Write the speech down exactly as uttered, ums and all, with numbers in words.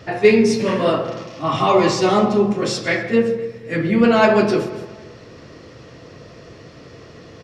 Things from a, a horizontal perspective, if you and I were to